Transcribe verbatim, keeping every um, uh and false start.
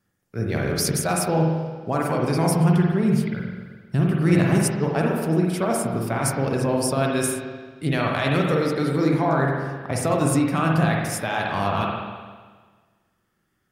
You know, it was successful, wonderful, but there's also Hunter Greene here. And Hunter Greene, I still, I don't fully trust that the fastball is all of a sudden this, you know, I know it goes, goes really hard. I saw the Z contact stat on,